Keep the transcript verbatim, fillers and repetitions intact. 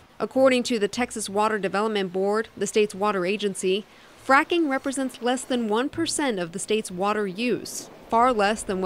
According to the Texas Water Development Board, the state's water agency, fracking represents less than one percent of the state's water use, far less than what